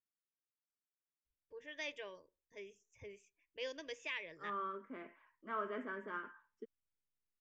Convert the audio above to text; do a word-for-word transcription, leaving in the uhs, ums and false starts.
不是那种很很没有那么吓人啦。哦 OK，那我再想想，